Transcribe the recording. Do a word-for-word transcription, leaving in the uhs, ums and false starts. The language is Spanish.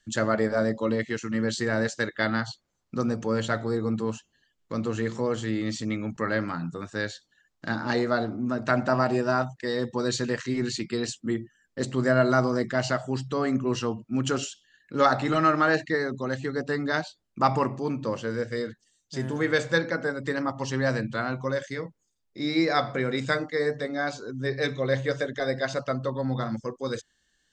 mucha variedad de colegios, universidades cercanas donde puedes acudir con tus, con tus hijos y sin ningún problema. Entonces, a- hay va- tanta variedad que puedes elegir si quieres vi- estudiar al lado de casa justo, incluso muchos, lo, aquí lo normal es que el colegio que tengas va por puntos, es decir, si tú Ah, vives cerca te- tienes más posibilidad de entrar al colegio y a- priorizan que tengas de- el colegio cerca de casa tanto como que a lo mejor puedes.